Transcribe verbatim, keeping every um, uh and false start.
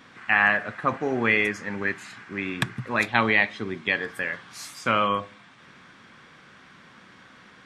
at a couple ways in which we, like how we actually get it there. So